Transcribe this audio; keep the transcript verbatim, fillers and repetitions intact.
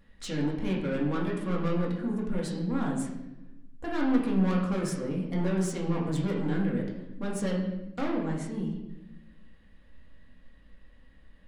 turned the paper and wondered for a moment who the person was. But on looking more closely and noticing what was written under it, one said, "Oh, I see."